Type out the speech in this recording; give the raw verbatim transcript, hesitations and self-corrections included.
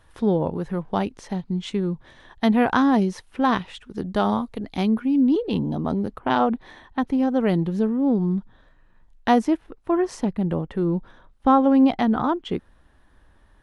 floor with her white satin shoe, and her eyes flashed with a dark and angry meaning among the crowd at the other end of the room, as if for a second or two following an object